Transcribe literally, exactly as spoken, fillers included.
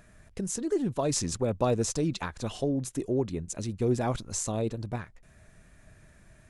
Consider the devices whereby the stage actor holds the audience as he goes out at the side and back.